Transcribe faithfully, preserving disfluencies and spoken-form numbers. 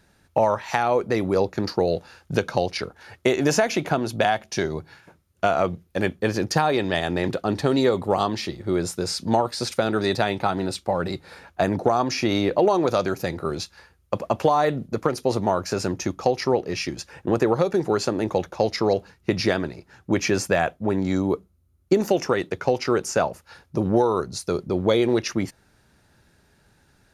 are how they will control the culture. It, this actually comes back to uh, an, an Italian man named Antonio Gramsci, who is this Marxist founder of the Italian Communist Party. And Gramsci, along with other thinkers, ap- applied the principles of Marxism to cultural issues. And what they were hoping for is something called cultural hegemony, which is that when you infiltrate the culture itself, the words, the, the way in which we